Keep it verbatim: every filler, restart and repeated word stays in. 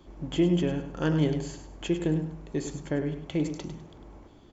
Ginger onions chicken is very tasty.